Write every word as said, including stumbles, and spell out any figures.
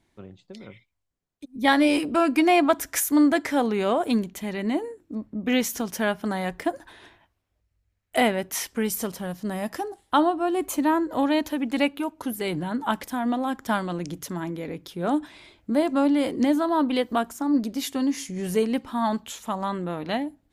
Greenwich değil mi? Yani böyle güneybatı kısmında kalıyor İngiltere'nin. Bristol tarafına yakın. Evet, Bristol tarafına yakın. Ama böyle tren oraya tabii direkt yok kuzeyden. Aktarmalı aktarmalı gitmen gerekiyor. Ve böyle ne zaman bilet baksam gidiş dönüş yüz elli pound falan böyle.